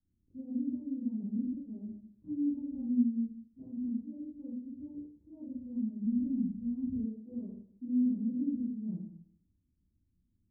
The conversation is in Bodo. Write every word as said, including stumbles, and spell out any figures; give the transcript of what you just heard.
थियारि नांगौ जानायनि थाखाय आंनि कम्पानिनि रांखान्थियारि सावस्रिखौ थियारि खालामनायनि गोनांथिया आंखौ खर' गिदिंजानो दोनथ'होआ।